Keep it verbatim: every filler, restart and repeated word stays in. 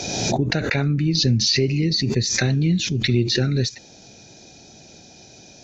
Executa canvis en celles i pestanyes utilitzant les tecles.